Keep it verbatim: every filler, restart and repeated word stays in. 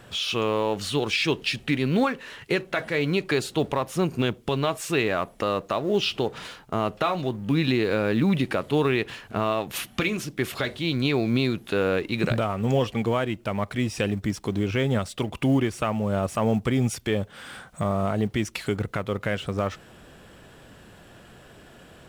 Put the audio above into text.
взор счет четыре ноль, это такая некая стопроцентная панацея от а, того, что а, там вот были а, люди, которые а, в принципе в хоккей не умеют а, играть. Да, ну можно говорить там о кризисе олимпийского движения, о структуре самой, о самом принципе а, Олимпийских игр, который, конечно, зашел.